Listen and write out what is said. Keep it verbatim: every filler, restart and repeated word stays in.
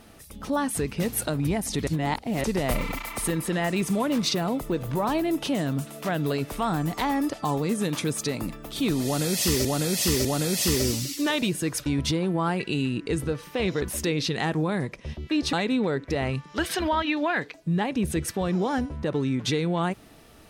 Classic hits of yesterday and today. Cincinnati's Morning Show with Brian and Kim. Friendly, fun, and always interesting. Q one oh two, one oh two, one oh two. ninety-six W J Y E is the favorite station at work. Feature Mighty Workday. Listen while you work. ninety-six point one W J Y E.